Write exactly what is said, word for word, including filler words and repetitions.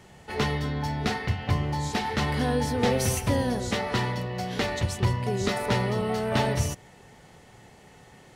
'Cause we're still